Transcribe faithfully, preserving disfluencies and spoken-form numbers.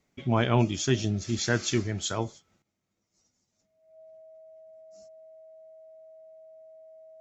make my own decisions, he said to himself.